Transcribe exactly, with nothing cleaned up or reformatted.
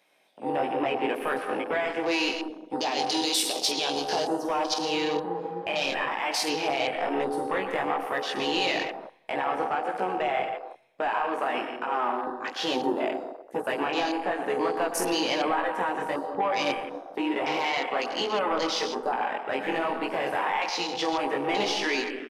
You know, you may be the first one to graduate. You gotta do this, you got your younger cousins watching you. And I actually had a mental breakdown my freshman year. And I was about to come back. But I was like, um, I can't do that. Because like my younger cousins, they look up to me, and a lot of times it's important for you to have like even a relationship with God. Like, you know, because I actually joined the ministry